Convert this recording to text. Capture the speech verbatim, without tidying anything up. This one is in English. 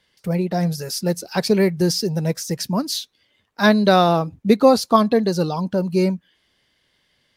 twenty times this. Let's accelerate this in the next six months. And uh, because content is a long-term game,